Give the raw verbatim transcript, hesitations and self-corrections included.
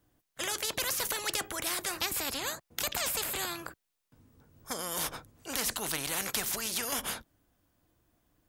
Lo vi, pero se fue muy apurado. ¿En serio? ¿Qué tal si Frank? Oh, ¿descubrirán que fui yo?